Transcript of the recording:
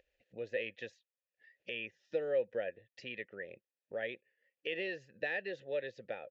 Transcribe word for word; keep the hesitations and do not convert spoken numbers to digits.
was a just a thoroughbred tee to green, right? It is, that is what it's about.